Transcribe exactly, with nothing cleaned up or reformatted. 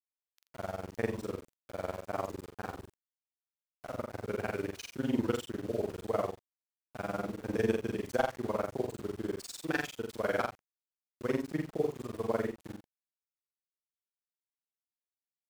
uh, tens of uh, thousands of pounds. It had an extreme risk reward as well. Um, and then it did exactly what I thought it would do. It smashed its way up, went three quarters of the way to